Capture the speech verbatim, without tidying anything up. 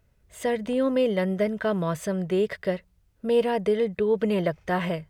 सर्दियों में लंदन का मौसम देख कर मेरा दिल डूबने लगता है।